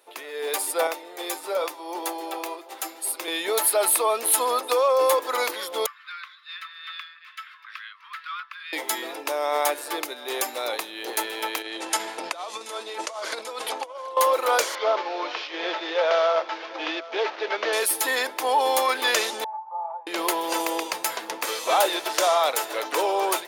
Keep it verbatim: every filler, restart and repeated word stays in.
Песами зовут, смеются солнцу добрых, ждут дождей, живут одни на земле моей. Давно не пахнут порохом ущелья, и петь вместе пули не бывают жарко, только